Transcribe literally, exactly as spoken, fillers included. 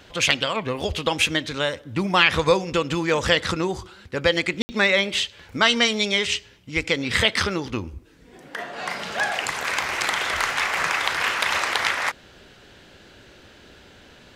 Er zijn de, de Rotterdamse mensen, doe maar gewoon, dan doe je al gek genoeg. Daar ben ik het niet mee eens. Mijn mening is, je kan niet gek genoeg doen.